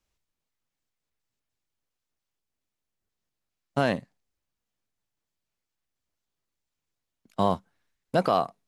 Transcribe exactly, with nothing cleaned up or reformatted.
はい。あ、なんか、